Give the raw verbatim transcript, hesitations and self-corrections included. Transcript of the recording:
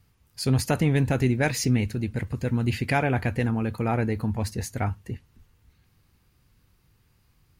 Sono stati inventati diversi metodi per poter modificare la catena molecolare dei composti estratti.